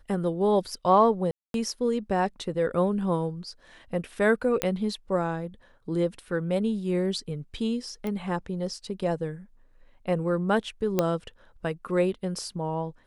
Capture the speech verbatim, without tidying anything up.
and the wolves all went peacefully back to their own homes, and Ferko and his bride lived for many years in peace and happiness together, and were much beloved by great and small